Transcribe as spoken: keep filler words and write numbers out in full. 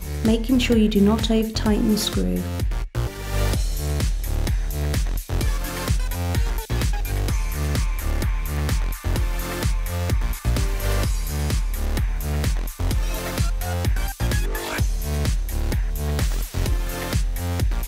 making sure you do not over tighten the screw.